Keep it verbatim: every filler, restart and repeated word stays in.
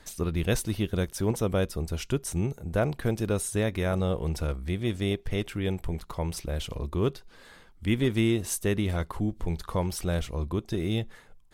oder die restliche Redaktionsarbeit zu unterstützen, dann könnt ihr das sehr gerne unter w w w punkt patreon punkt com slash allgood, w w w punkt steadyhq punkt com slash allgood punkt de